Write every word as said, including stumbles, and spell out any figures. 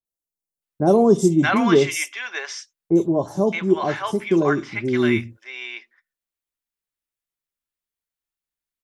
Not only should you, Not do, only this, should you do this, it will help, it you, will articulate help you articulate the,